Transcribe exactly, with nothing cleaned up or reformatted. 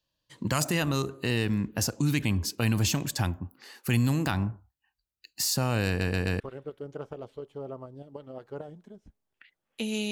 Der er også det her med øh, altså udviklings- og innovationstanken. Fordi nogle gange, så... Øh... Por ejemplo, tú entras a las ocho de la mañana. Bueno, ¿a qué hora entras? Eh...